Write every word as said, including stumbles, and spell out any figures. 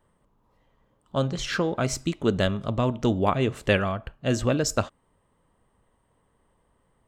On this show, I speak with them about the why of their art as well as the